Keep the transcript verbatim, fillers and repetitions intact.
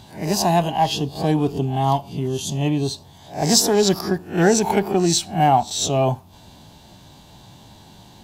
I guess I haven't actually played with the mount here, so maybe this, I guess there is a, there is a quick release mount, so